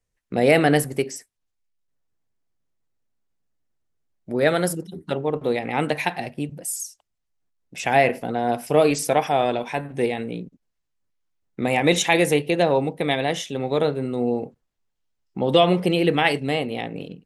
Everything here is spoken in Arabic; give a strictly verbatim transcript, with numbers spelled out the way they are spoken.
ما ياما ناس بتكسب وياما ناس بتخسر برضه، يعني عندك حق اكيد، بس مش عارف، انا في رأيي الصراحة لو حد يعني ما يعملش حاجة زي كده، هو ممكن ما يعملهاش لمجرد انه موضوع ممكن يقلب معاه ادمان يعني.